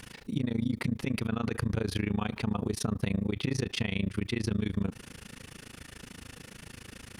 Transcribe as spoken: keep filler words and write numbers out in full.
you know, you can think of another composer who might come up with something which is a change, which is a movement.